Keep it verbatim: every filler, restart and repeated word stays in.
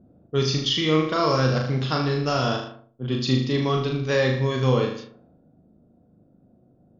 Rwyt ti'n trio'n galed ac yn canu'n dda, rydw ti dim ond yn ddeg mlwydd oed.